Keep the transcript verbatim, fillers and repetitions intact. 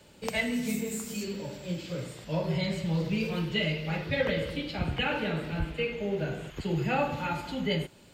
Any given skill of interest. All hands must be on deck by parents, teachers, guardians, and stakeholders to help our students